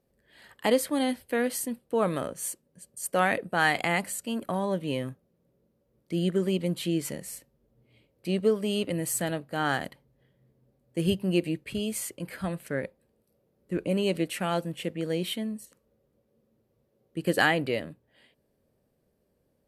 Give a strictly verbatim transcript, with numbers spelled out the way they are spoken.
I just want to first and foremost start by asking all of you, do you believe in Jesus? Do you believe in the Son of God, that he can give you peace and comfort through any of your trials and tribulations? Because I do.